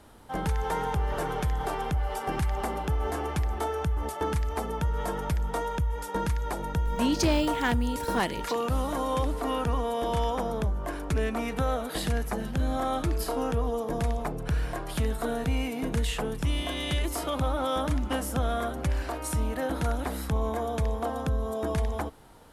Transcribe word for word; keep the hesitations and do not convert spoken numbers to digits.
دیجی حمید خارجی. برو برو نمیبخشه دلم تو رو که غریبه شدی، تو هم بزن زیر حرفا.